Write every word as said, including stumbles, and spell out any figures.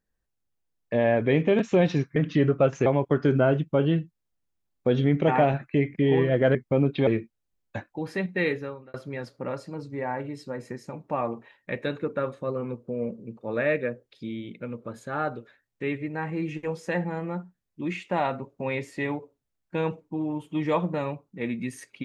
É bem interessante esse sentido, para ser uma oportunidade, pode, pode vir para Tá? cá, que, que Com, agora quando tiver aí. com certeza, uma das minhas próximas viagens vai ser São Paulo. É tanto que eu estava falando com um colega que ano passado teve na região serrana do estado, conheceu Campos do Jordão. Ele disse